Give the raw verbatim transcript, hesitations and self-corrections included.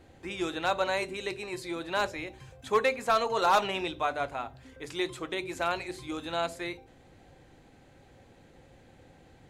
योजना बनाई थी, लेकिन इस योजना से छोटे किसानों को लाभ नहीं मिल पाता था। इसलिए छोटे किसान इस योजना से